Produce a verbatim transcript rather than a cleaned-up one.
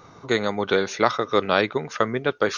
Vorgängermodell flachere Neigung vermindert bei